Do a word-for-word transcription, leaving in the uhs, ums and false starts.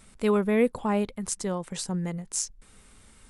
They were very quiet and still for some minutes.